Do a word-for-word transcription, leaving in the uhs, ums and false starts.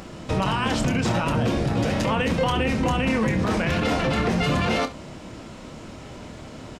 Flies through the sky, the funny, funny, funny reaper man.